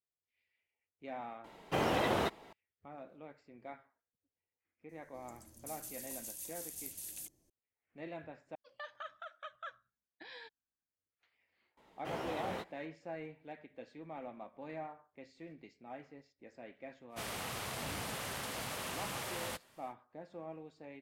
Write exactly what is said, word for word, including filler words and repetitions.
Ja mä loeksin ka kirjakoha Galatia neljändast peatükist, neljandast aga kui aeg täis sai, läkitas Jumal oma poja, kes sündis naisest ja sai käsualuse. Lahti osta käsualuseid